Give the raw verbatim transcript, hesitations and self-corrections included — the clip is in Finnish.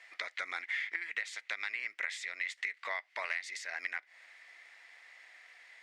tämän yhdessä tämän impressionistikappaleen sisään minä